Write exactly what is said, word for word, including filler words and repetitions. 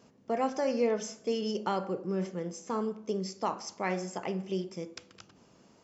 But after a year of steady upward movement some think stocks prices are inflated